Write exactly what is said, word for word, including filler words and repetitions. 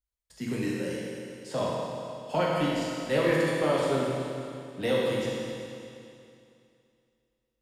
de går nedad. Så høj pris, lav efterspørgsel, lav pris.